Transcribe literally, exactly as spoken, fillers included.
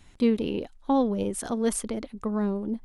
duty always elicited a groan.